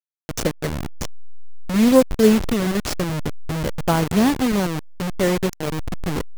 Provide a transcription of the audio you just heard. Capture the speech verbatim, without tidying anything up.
You will believe to understand that by that alone, imperative will be